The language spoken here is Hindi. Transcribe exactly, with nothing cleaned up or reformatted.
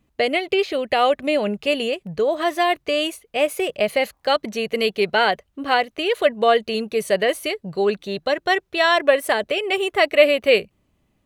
पेनल्टी शूटआउट में उनके लिए दो हज़ार तेईस S A F F cup जीतने के बाद भारतीय फुटबॉल टीम के सदस्य गोलकीपर पर प्यार बरसाते नहीं थक रहे थे।